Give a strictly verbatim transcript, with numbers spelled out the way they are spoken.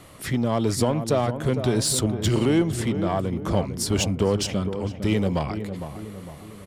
Finale Sonntag könnte es zum Dröm-Finalen kommen zwischen Deutschland und Dänemark.